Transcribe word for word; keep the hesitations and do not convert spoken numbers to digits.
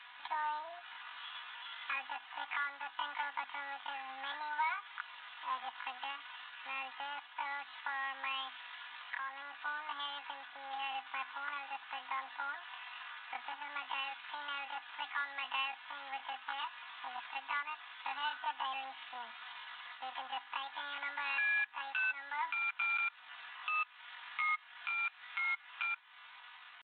join. I'll just click on the central button which is menu bar. I'll just click there and I'll just search for my calling phone. Here you can see here is my phone. I'll just click on phone. So this is my dial screen. I'll just click on my dial screen which is here. I'll just click on it. So here's your dialing screen. So you can just type in your number and type the number.